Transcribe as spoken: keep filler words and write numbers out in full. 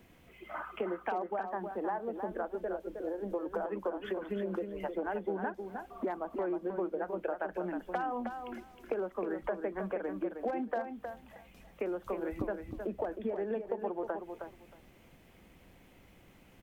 que el Estado pueda cancelar los contratos de las empresas involucradas en corrupción sin indemnización alguna y además prohibir volver a contratar con el Estado, que los congresistas tengan que rendir cuentas, que los congresistas y cualquier electo por votar